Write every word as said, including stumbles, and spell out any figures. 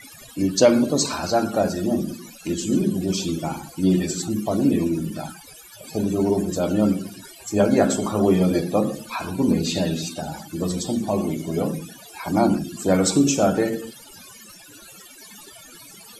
일 장부터 사 장까지는 예수님이 누구신가 이에 대해서 선포하는 내용입니다. 세부적으로 보자면 구약이 약속하고 예언했던 바로 그 메시아이시다. 이것을 선포하고 있고요. 다만 구약을 성취하되